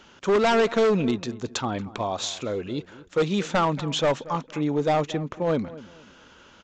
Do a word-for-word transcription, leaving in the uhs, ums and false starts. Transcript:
To Alaric only did the time pass slowly, for he found himself utterly without employment.